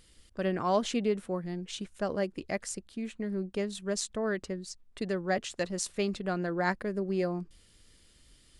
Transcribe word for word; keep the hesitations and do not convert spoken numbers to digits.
But in all she did for him, she felt like the executioner who gives restoratives to the wretch that has fainted on the rack or the wheel.